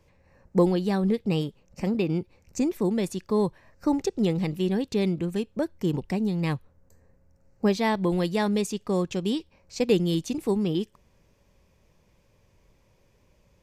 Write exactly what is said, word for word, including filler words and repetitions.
Bộ Ngoại giao nước này khẳng định chính phủ Mexico không chấp nhận hành vi nói trên đối với bất kỳ một cá nhân nào. Ngoài ra, Bộ Ngoại giao Mexico cho biết sẽ đề nghị chính phủ Mỹ